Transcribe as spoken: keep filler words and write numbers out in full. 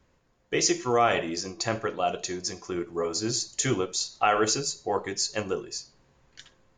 Basic varieties in temperate latitudes include roses, tulips, irises, orchids, and lilies.